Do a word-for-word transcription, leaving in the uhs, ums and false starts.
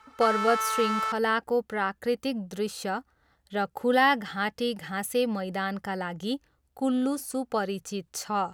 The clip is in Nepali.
पर्वत शृङ्खलाको प्राकृतिक दृश्य र खुला घाटी घाँसे मैदानका लागि कुल्लू सुपरिचित छ।